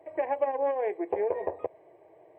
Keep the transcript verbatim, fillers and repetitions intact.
To have a word with you.